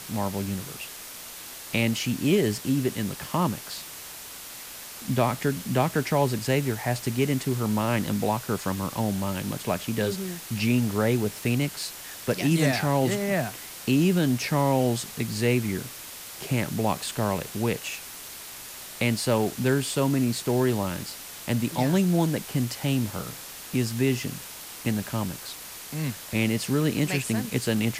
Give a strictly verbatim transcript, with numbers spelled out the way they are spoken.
Marvel Universe. And she is, even in the comics. Doctor Doctor Charles Xavier has to get into her mind and block her from her own mind, much like she does mm-hmm. Jean Grey with Phoenix. But yeah, even yeah, Charles, yeah. even Charles Xavier can't block Scarlet Witch. And so there's so many storylines, and the yeah. only one that can tame her is Vision in the comics. Mm. And it's really interesting. It's an int-